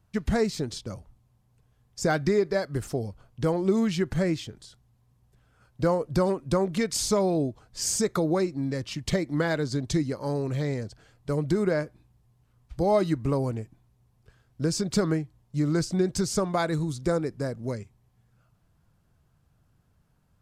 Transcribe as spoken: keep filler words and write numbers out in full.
Your patience, though. See, I did that before. Don't lose your patience. Don't don't don't get so sick of waiting that you take matters into your own hands. Don't do that. Boy, you're blowing it. Listen to me. You're listening to somebody who's done it that way.